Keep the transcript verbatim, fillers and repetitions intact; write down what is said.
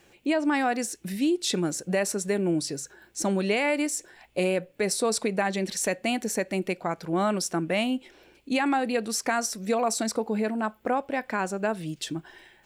E as maiores vítimas dessas denúncias são mulheres, é, pessoas com idade entre setenta e setenta e quatro anos também, e a maioria dos casos, violações que ocorreram na própria casa da vítima.